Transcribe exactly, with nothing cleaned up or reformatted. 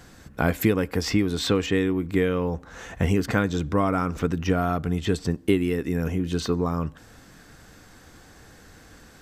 I feel like because he was associated with Gil, and he was kind of just brought on for the job, and he's just an idiot. You know, he was just allowing